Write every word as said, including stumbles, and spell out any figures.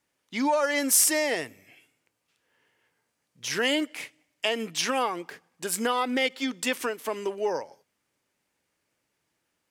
You are in sin. Drink and drunk does not make you different from the world.